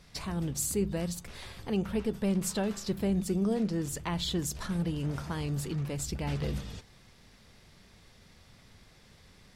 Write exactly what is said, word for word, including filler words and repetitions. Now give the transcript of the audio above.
Town of Siversk, and in cricket, Ben Stokes defends England as Ashes partying claims investigated.